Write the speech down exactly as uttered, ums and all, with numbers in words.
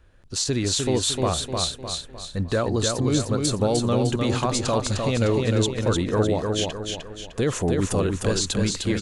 The city is full of spies, and doubtless the movements of all known to be hostile to Hanno and his party are watched. Therefore, we thought it best to meet here.